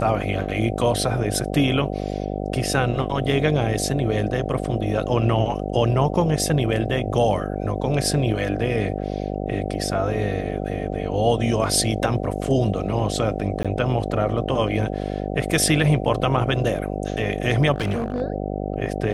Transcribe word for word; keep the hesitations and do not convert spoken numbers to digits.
¿sabes? Y hay cosas de ese estilo, quizás no llegan a ese nivel de profundidad, o no, o no con ese nivel de gore, no con ese nivel de eh, quizá de, de, de odio así tan profundo, ¿no? O sea, te intentan mostrarlo todavía. Es que sí les importa más vender, eh, es mi opinión. Uh-huh. Este,